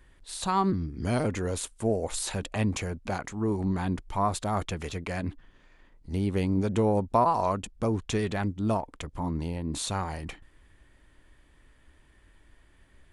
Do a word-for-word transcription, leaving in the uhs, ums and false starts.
Some murderous force had entered that room and passed out of it again, leaving the door barred, bolted, and locked upon the inside.